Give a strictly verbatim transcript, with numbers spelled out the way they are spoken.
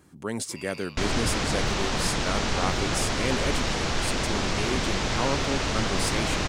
brings together business executives, nonprofits, and educators to engage in powerful conversation